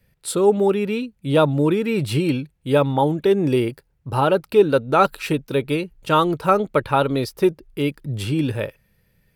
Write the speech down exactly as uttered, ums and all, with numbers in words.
त्सो मोरिरी या मोरिरी झील या माउंटेन लेक भारत के लद्दाख क्षेत्र के चांगथांग पठार में स्थित एक झील है।